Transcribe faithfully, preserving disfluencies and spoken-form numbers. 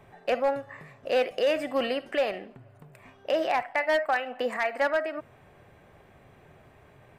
এবং এর এজগুলি প্লেন। এই এক টাকার কয়েনটি হায়দ্রাবাদ এবং